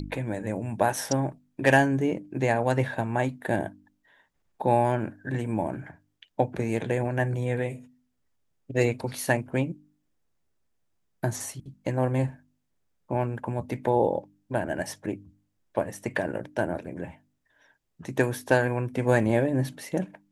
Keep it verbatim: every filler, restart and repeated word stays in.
Que me dé un vaso grande de agua de Jamaica con limón. O pedirle una nieve de cookies and cream, así enorme, con como tipo banana split para este calor tan horrible. ¿A ti te gusta algún tipo de nieve en especial?